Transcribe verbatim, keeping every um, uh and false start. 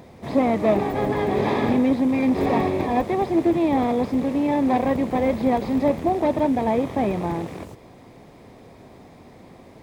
Set. Ni més ni menys que a la teva sintonia, la sintonia de Ràdio Parets i el cent set punt quatre de la F M.